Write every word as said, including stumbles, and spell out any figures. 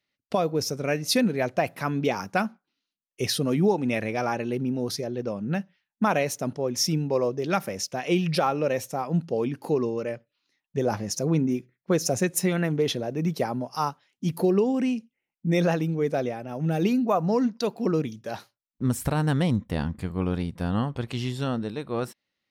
Poi questa tradizione in realtà è cambiata e sono gli uomini a regalare le mimose alle donne, ma resta un po' il simbolo della festa e il giallo resta un po' il colore della festa. Quindi questa sezione invece la dedichiamo ai colori nella lingua italiana, una lingua molto colorita. Ma stranamente anche colorita, no? Perché ci sono delle cose